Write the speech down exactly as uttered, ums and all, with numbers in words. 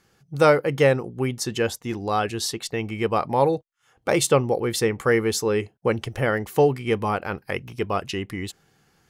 though again we'd suggest the larger sixteen gigabyte model based on what we've seen previously when comparing four gigabyte and eight gigabyte G P Us.